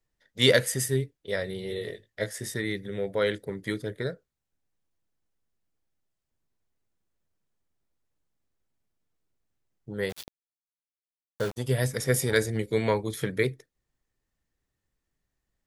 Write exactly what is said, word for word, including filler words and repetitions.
دي اكسسوري يعني، اكسسوري للموبايل كمبيوتر كده. ماشي. طب دي جهاز اساسي لازم يكون موجود في البيت؟